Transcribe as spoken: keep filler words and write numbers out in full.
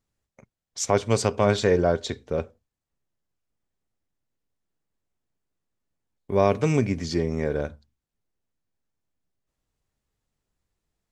Saçma sapan şeyler çıktı. Vardın mı gideceğin yere?